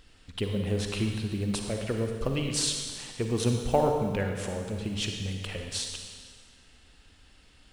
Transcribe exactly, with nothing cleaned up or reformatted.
Given his key to the Inspector of Police, it was important, therefore, that he should make haste.